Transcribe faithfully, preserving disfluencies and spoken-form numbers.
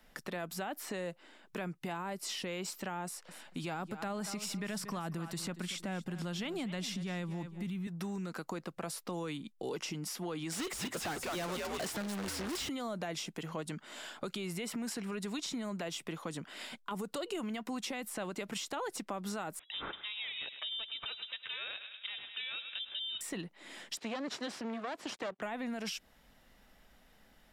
Некоторые абзацы прям пять-шесть раз. Я, я пыталась, пыталась их себе раскладывать. То есть я прочитаю предложение, дальше я его переведу на какой-то простой, очень свой язык. Типа так, я вот основную мысль вычленила, дальше переходим. Окей, здесь мысль вроде вычленила, дальше переходим. А в итоге у меня получается, вот я прочитала типа абзац, что я начинаю сомневаться, что я правильно расш...